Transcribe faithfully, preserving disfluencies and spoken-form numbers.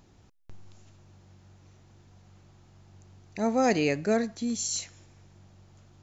авария гордись